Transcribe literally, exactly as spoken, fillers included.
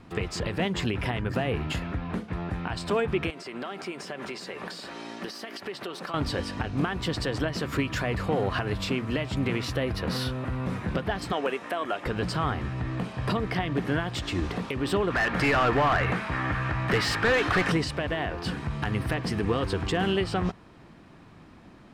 Fitz eventually came of age. Our story begins in nineteen seventy-six. The Sex Pistols concert at Manchester's Leicester Free Trade Hall had achieved legendary status. But that's not what it felt like at the time. Punk came with an attitude. It was all about D I Y. This spirit quickly spread out and infected the worlds of journalism